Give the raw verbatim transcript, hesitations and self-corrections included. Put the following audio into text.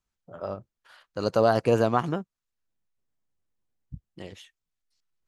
اه، تلاتة واحد كده زي ما احنا. ماشي.